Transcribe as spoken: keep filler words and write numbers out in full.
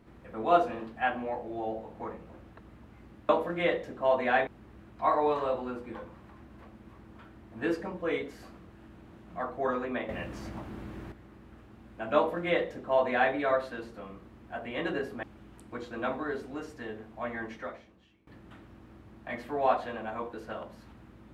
If it wasn't, add more oil accordingly. Don't forget to call the I P. Our oil level is good. And this completes our quarterly maintenance. Now don't forget to call the I V R system at the end of this maintenance, which the number is listed on your instruction sheet. Thanks for watching, and I hope this helps.